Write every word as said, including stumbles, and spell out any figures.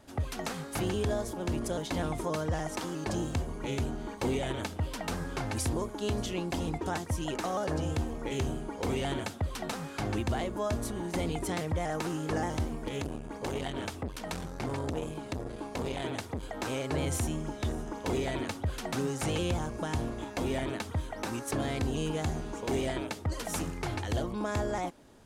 Feel us when we touch down for last kiddy. Hey, oh yeah now. We smoking, drinking, party all day. Hey, oh yeah now. We buy bottles anytime that we like. Hey, oh yeah now. No way, oh yeah now. N S C, oh yeah now. Rosé Akpa, oh yeah now. With my niggas, oh yeah now. See, I love my life.